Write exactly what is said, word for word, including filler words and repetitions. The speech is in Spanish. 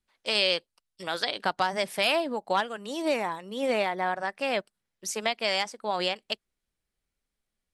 Eh, no sé, capaz de Facebook o algo, ni idea, ni idea. La verdad que sí me quedé así como bien